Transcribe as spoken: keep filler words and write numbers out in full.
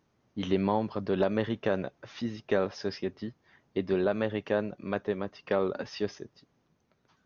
Il est membre de l'American Physical Society et de l'American Mathematical Society.